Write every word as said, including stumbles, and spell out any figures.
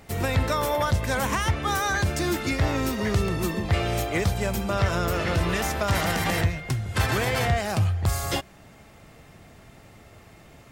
Think of what could happen to you if your money's funny. Well,